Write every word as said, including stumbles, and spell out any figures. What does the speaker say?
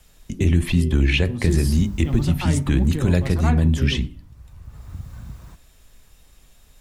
est le fils de Jacques Casady et petit-fils de Nicolas Kadi Manzuji.